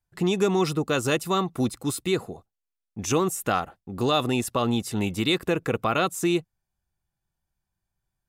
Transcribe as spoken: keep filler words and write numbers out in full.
Книга может указать вам путь к успеху. Джон Стар, главный исполнительный директор корпорации